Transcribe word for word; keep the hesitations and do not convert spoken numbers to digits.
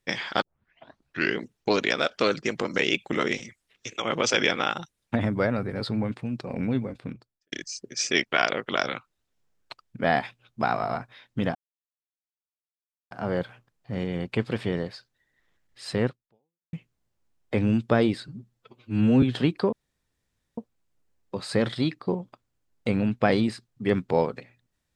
eh, a- eh, podría andar todo el tiempo en vehículo y, y no me pasaría nada. Bueno, tienes un buen punto, un muy buen punto. Sí, sí, sí, claro, claro. Bah, va, va, va. Mira, a ver, eh, ¿qué prefieres? ¿Ser en un país muy rico o ser rico en un país bien pobre?